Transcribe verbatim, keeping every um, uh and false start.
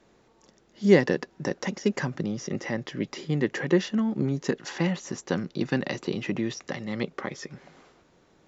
he added that taxi companies intend to retain the traditional metered fare system even as they introduce dynamic pricing